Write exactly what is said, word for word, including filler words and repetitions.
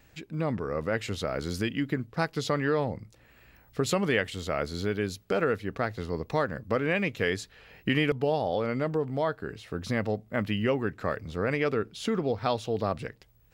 number of exercises that you can practice on your own. For some of the exercises, it is better if you practice with a partner. But in any case, you need a ball and a number of markers, for example, empty yogurt cartons or any other suitable household object.